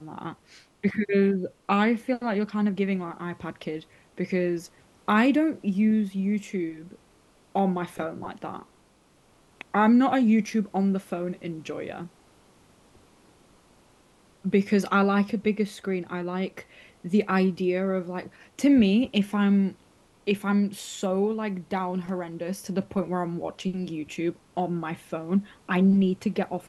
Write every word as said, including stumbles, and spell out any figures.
that because I feel like you're kind of giving like iPad kid because I don't use YouTube on my phone like that. I'm not a YouTube on the phone enjoyer because I like a bigger screen. I like the idea of like to me if I'm if I'm so like down horrendous to the point where I'm watching YouTube on my phone, I need to get off